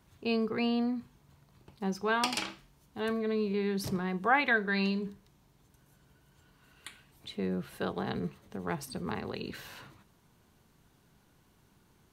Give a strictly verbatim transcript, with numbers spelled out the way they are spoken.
in green as well. And I'm going to use my brighter green to fill in the rest of my leaf.